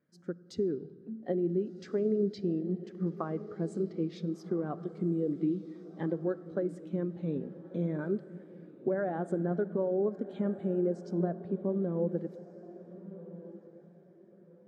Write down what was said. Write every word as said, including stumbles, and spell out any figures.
District two, an elite training team to provide presentations throughout the community and a workplace campaign. And whereas another goal of the campaign is to let people know that if